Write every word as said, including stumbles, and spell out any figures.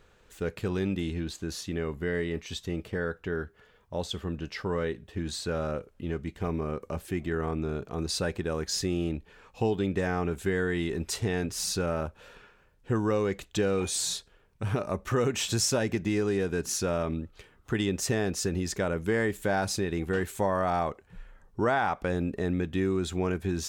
uh, Kalindi, who's this, you know, very interesting character, also from Detroit, who's uh, you know become a, a figure on the on the psychedelic scene, holding down a very intense, uh, heroic dose uh, approach to psychedelia that's um, pretty intense, and he's got a very fascinating, very far out rap, and and Madhu is one of his